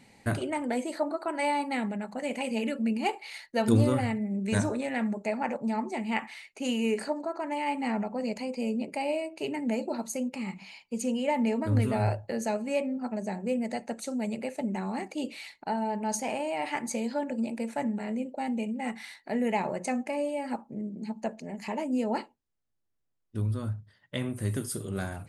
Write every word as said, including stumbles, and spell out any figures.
Kỹ Dạ, năng đấy thì không có con a i nào mà nó có thể thay thế được mình hết. Giống đúng như rồi. là ví dụ Dạ, như là một cái hoạt động nhóm chẳng hạn, thì không có con a i nào nó có thể thay thế những cái kỹ năng đấy của học sinh cả. Thì chị nghĩ là nếu mà đúng người rồi. giáo, giáo viên hoặc là giảng viên người ta tập trung vào những cái phần đó á, thì ờ, nó sẽ hạn chế hơn được những cái phần mà liên quan đến là ờ, lừa đảo ở trong cái học học tập khá là nhiều á. Đúng rồi. Em thấy thực sự là